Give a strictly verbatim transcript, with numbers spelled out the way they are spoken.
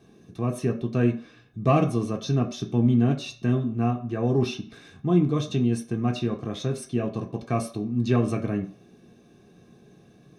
Sytuacja tutaj bardzo zaczyna przypominać tę na Białorusi. Moim gościem jest Maciej Okraszewski, autor podcastu Dział Zagraniczny.